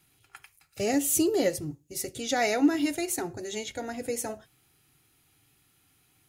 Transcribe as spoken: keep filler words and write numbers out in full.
É assim mesmo. Isso aqui já é uma refeição. Quando a gente quer uma refeição